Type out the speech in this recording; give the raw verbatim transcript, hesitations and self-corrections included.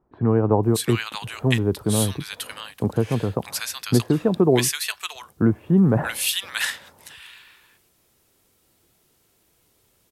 se nourrir d'ordures et sont des êtres humains. Et des êtres humains et Donc c'est assez intéressant. Donc c'est assez intéressant. Mais c'est aussi un peu drôle. Mais c'est aussi un peu drôle. Le film... Le film...